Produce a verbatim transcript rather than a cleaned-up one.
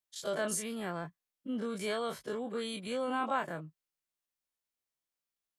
Что там звенело? Дудела в трубы и била набатом.